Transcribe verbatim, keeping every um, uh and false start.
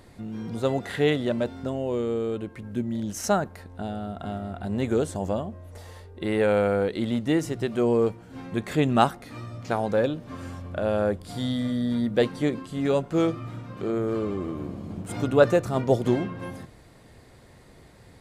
Nous avons créé il y a maintenant, euh, depuis deux mille cinq, un, un, un négoce en vin. Et, euh, et l'idée, c'était de, de créer une marque, Clarendelle, euh, qui, bah, qui, qui est un peu euh, ce que doit être un Bordeaux.